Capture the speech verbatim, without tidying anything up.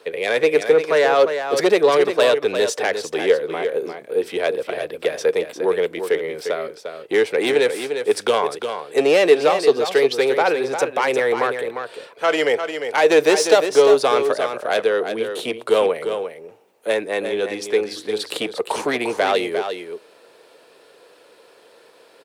And I think it's going to play out. It's going to take longer to play out than this taxable year. My, if you had, if I had to guess, I think we're going to be figuring this out years from now. Even if it's gone. In the end, it is also the strange thing about it is it's a binary market. How do you mean? Either this stuff goes on forever. Either we keep going, and and you know these things just keep accreting value.